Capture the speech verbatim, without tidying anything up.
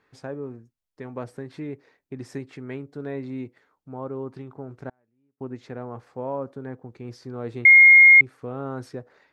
sabe? Eu tenho bastante aquele sentimento, né, de uma hora ou outra encontrar ali, poder tirar uma foto, né, com quem ensinou a gente na infância.